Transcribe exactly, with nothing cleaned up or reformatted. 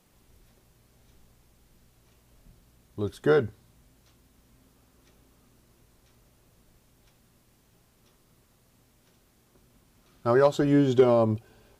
Looks good. Now we also used um,